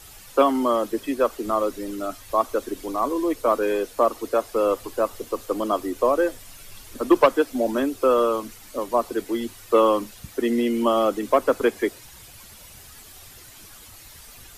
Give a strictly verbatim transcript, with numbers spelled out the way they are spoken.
Așteptăm decizia finală din partea tribunalului, care s-ar putea să putească săptămâna viitoare. După acest moment va trebui să primim din partea prefectului